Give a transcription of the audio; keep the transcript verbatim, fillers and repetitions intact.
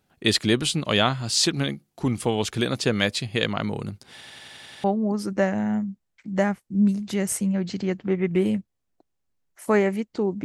Eskil Ebbesen og jeg har simpelthen kunnet få vores kalender til at matche her i maj måned. O uso da, da mídia, assim, eu diria, do B B B foi a VTube.